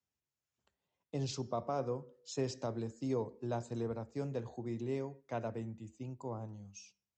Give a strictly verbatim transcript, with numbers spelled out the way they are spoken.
En su papado se estableció la celebración del jubileo cada veinticinco años.